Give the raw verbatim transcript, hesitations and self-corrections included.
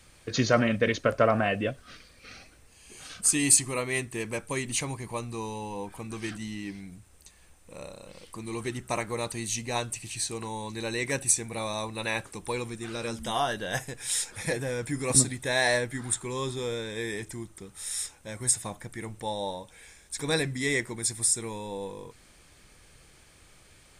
decisamente rispetto alla media. Sì, sicuramente. Beh, poi diciamo che quando, quando vedi, mh, eh, quando lo vedi paragonato ai giganti che ci sono nella Lega ti sembra un anetto, poi lo vedi nella realtà ed è, ed è più grosso di te, è più muscoloso e, e tutto. Eh, questo fa capire un po'. Secondo me l'N B A è come se fossero